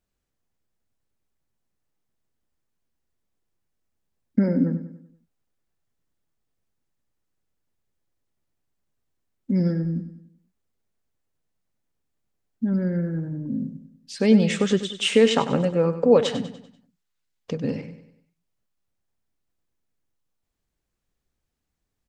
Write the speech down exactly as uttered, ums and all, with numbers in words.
嗯嗯嗯嗯，所以你说是缺少了那个过程，对不对？